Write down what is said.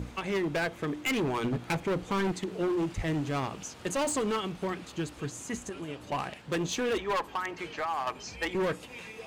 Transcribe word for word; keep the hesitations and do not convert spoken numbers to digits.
not hearing back from anyone after applying to only ten jobs. It's also not important to just persistently apply, but ensure that you are applying to jobs that you are capable